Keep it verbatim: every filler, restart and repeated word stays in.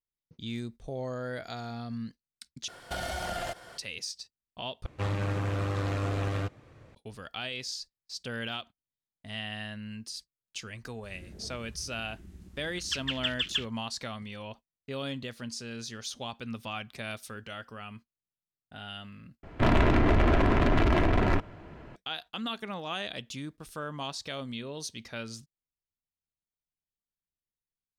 You pour um, taste. All put over ice, stir it up, and drink away. So it's uh, very similar to a Moscow Mule. The only difference is you're swapping the vodka for dark rum. Um, I, I'm not gonna lie, I do prefer Moscow Mules because